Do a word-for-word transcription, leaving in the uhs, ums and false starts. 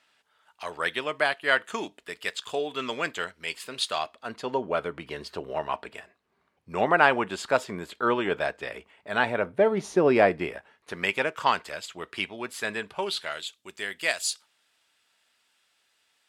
A regular backyard coop that gets cold in the winter makes them stop until the weather begins to warm up again. Norm and I were discussing this earlier that day, and I had a very silly idea to make it a contest where people would send in postcards with their guess